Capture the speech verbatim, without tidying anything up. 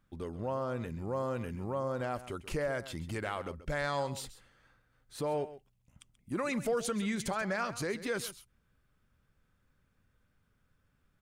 to run and run and run after catch and get out of bounds. So you don't even force them to use timeouts. They just